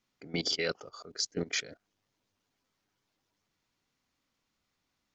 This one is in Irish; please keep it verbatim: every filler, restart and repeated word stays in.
go míchéadach agus dúnk sé.